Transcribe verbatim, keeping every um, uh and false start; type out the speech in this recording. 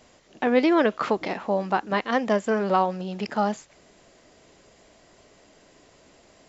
I really want to cook at home but my aunt doesn't allow me because